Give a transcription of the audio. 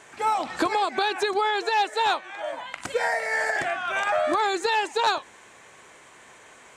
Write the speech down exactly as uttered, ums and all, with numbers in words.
Go! Come on, Benson, wear his ass out! Say it! Wear his ass out!